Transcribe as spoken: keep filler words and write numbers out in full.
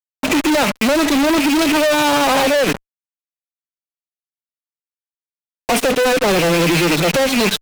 Μόνο και μόνο και μόνο και αυτό το έπαρα να το